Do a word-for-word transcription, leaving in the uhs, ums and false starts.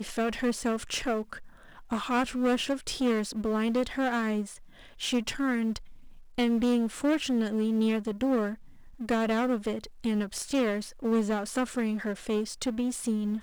felt herself choke. A hot rush of tears blinded her eyes. She turned, and being fortunately near the door, got out of it and upstairs without suffering her face to be seen.